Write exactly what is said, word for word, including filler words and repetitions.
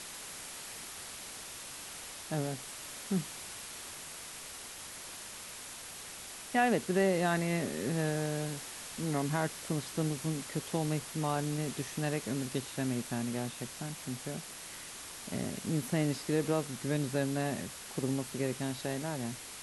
Evet. Hı. Ya evet, bir de yani eee, bilmiyorum, her tanıştığımızın kötü olma ihtimalini düşünerek ömür geçiremeyiz yani gerçekten, çünkü eee insan ilişkileri biraz güven üzerine kurulması gereken şeyler ya.